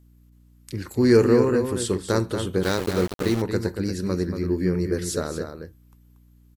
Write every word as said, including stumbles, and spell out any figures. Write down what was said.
il cui orrore fu soltanto superato dal primo cataclisma del diluvio universale.